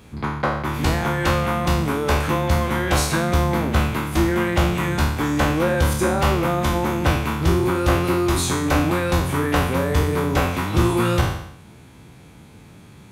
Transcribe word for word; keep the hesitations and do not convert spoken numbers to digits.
Now you're on the cornerstone, fearing you'd be left alone. Who will lose? Who will prevail? Who will